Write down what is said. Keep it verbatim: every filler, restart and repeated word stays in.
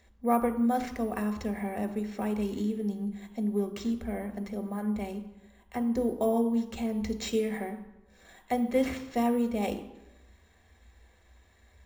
Robert must go after her every Friday evening, and we'll keep her until Monday, and do all we can to cheer her. And this very day,